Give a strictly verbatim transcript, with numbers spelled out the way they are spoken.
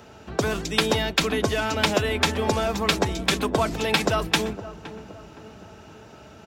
ਫਿਰਦੀਆਂ ਕੁੜੇ ਜਾਨ ਹਰੇਕ ਜੋ ਮਹਿਫਲ ਦੀ ਕਿਤੋਂ ਪੱਟ ਲੈਂਗੀ ਦੱਸ ਤੂੰ